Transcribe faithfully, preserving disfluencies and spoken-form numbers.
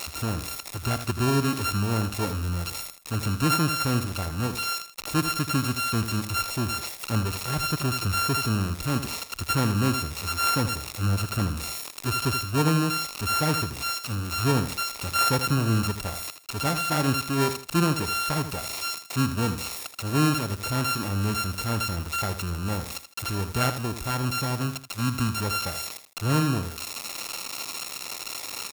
ten. Adaptability is more important than ever. When conditions change without notice, quick strategic thinking is crucial, and with obstacles consistently encountered, determination is essential in overcoming them. It's this willingness, decisiveness, and resilience that sets Marines apart. Without fighting spirit, we don't get sidetracked. We win. Marines are the constant our nation counts on to fight the unknown. Through adaptable problem solving, we do just that. Learn more.